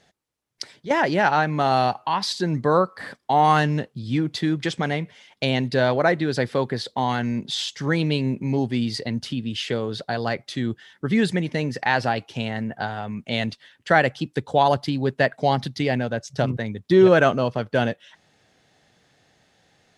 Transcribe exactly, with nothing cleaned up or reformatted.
Yeah, yeah. I'm uh, Austin Burke on YouTube, just my name. And uh, what I do is I focus on streaming movies and T V shows. I like to review as many things as I can um, and try to keep the quality with that quantity. I know that's a tough mm-hmm. thing to do. Yeah. I don't know if I've done it